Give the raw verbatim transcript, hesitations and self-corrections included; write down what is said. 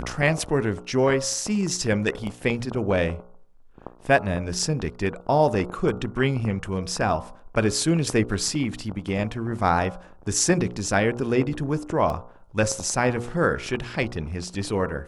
transport of joy seized him that he fainted away. Fetnah and the syndic did all they could to bring him to himself, but as soon as they perceived he began to revive, the syndic desired the lady to withdraw, lest the sight of her should heighten his disorder.